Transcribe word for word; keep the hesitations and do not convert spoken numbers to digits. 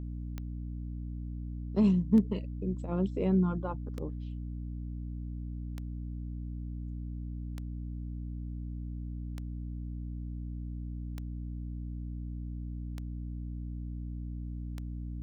انت عملتي ايه النهارده على الفطار؟